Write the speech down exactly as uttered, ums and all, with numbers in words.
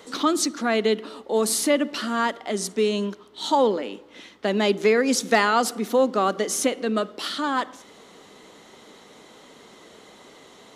consecrated or set apart as being holy. They made various vows before God that set them apart